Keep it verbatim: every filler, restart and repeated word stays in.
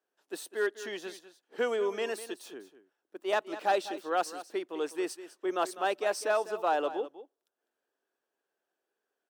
The Spirit chooses who we will minister to. But the application for us as people is this: we must make ourselves available